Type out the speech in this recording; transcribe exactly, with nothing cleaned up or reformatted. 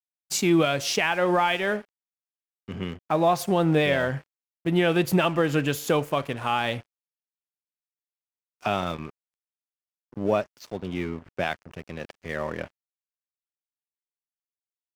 to uh, Shadow Rider. Mm-hmm. I lost one there. Yeah. But, you know, its numbers are just so fucking high. Um, what's holding you back from taking it to Peoria?